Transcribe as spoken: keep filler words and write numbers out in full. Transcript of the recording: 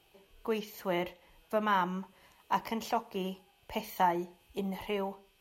gweithwyr, fy mam, ac yn llogi pethau unrhyw.